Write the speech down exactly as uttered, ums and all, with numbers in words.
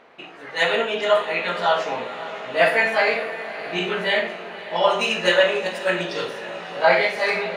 revenue nature of items are shown. Left hand side represents all the revenue expenditures. Right hand side